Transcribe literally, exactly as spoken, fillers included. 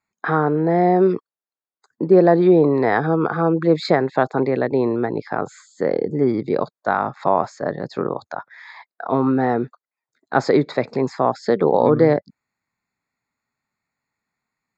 Han eh, delade ju in, han, han blev känd för att han delade in människans eh, liv i åtta faser, jag tror det var åtta, om eh, alltså utvecklingsfaser då, och det